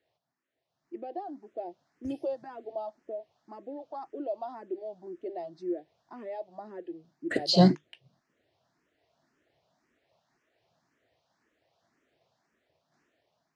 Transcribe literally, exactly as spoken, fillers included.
Ibadan bụkwa nnukwu ebe agụmakwụkwọ ma bụrụkwa ụlọ mahadum mbụ nke Naịjirịa. Aha ya bụ Mahadum Ibadan.